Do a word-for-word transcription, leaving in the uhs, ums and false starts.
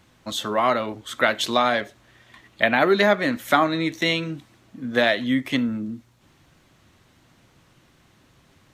on Serato Scratch Live, and I really haven't found anything that you can